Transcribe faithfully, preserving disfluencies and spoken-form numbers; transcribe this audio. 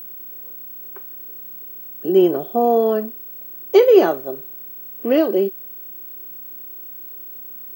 Lena Horne, any of them, really.